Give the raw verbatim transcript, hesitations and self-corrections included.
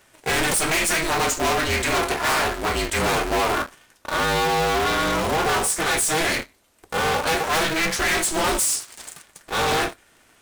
And it's amazing how much water you do have to add when you do add water. Uh, what else can I say? Uh, I've added nutrients once. Uh,